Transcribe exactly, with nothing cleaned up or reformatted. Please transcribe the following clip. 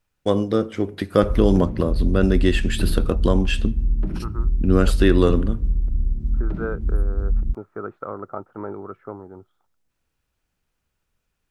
Konuda çok dikkatli olmak lazım. Ben de geçmişte sakatlanmıştım. Hı hı. Üniversite yıllarımda. Siz de e, fitness ya da işte ağırlık antrenmanıyla uğraşıyor muydunuz?